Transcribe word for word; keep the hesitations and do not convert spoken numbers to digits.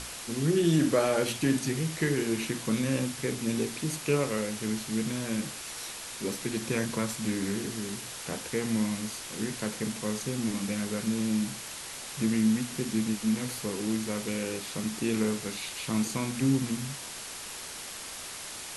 Oui, bah, je te dirais que je connais très bien les pièces car euh, je me souvenais lorsque j'étais en classe de quatrième, oui, quatrième, troisième, dans les années deux mille huit et deux mille neuf, où ils avaient chanté leur chanson Doom.